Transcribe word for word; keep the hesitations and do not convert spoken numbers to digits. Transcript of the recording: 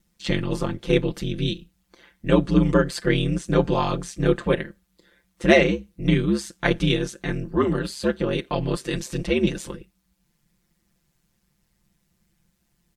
channels on cable T V. No Bloomberg screens, no blogs, no Twitter. Today, news, ideas, and rumors circulate almost instantaneously.